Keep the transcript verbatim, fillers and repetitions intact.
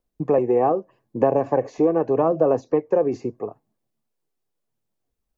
exemple ideal de refracció natural de l'espectre visible.